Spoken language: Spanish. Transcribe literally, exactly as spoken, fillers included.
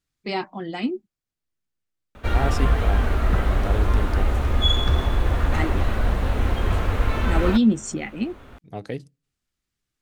vea online. Ah, sí, para dar el tiempo. Ahí. La voy a iniciar, ¿eh? Ok.